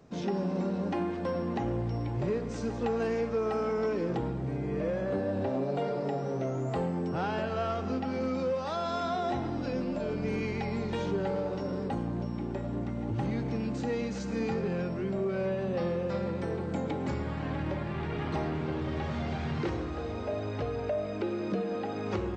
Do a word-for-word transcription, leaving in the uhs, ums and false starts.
It's a flavor in the air. I love the blue of Indonesia. You can taste it everywhere.